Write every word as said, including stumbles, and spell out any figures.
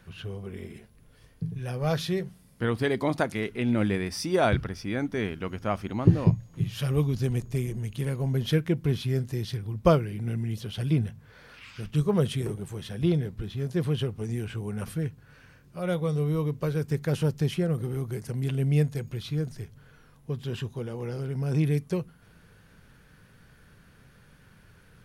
sobre la base. ¿Pero a usted le consta que él no le decía al presidente lo que estaba firmando? Y salvo que usted me, esté, me quiera convencer que el presidente es el culpable y no el ministro Salinas. Yo estoy convencido que fue Salinas, el presidente fue sorprendido de su buena fe. Ahora cuando veo que pasa este caso Astesiano, que veo que también le miente al presidente, otro de sus colaboradores más directos,